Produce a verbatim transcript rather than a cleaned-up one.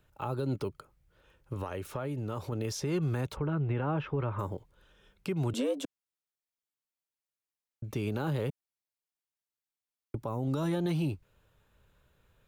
आगंतुक: वाई-फ़ाई न होने से मैं थोड़ा निराश हो रहा हूँ कि मुझे जो देना है पाऊँगा या नहीं।